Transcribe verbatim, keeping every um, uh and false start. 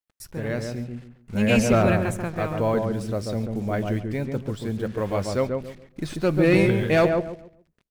Cresce. Ninguém segura a Cascavel. Atual administração com mais de oitenta por cento de aprovação. Isso também é algo